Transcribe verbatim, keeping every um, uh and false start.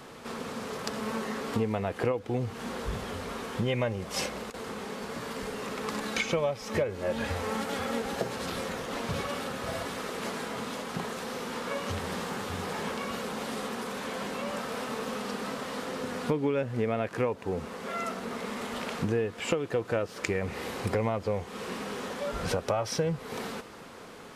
Nie ma nakropu, nie ma nic. Pszczoła z kelner. W ogóle nie ma nakropu. Gdy pszczoły kaukaskie gromadzą zapasy,